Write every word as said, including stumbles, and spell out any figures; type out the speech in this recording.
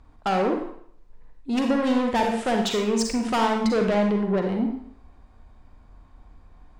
Oh? You believe that effrontery is confined to abandoned women?